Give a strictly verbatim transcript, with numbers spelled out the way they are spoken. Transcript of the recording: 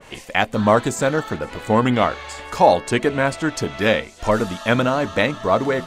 If at the Marcus Center for the Performing Arts. Call Ticketmaster today, part of the M and I Bank Broadway